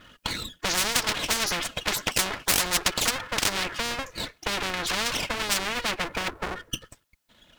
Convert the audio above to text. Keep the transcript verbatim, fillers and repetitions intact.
Besondere Vorsicht ist bei einer bestimmten Energie, die den Seuchen der Niedergeburten.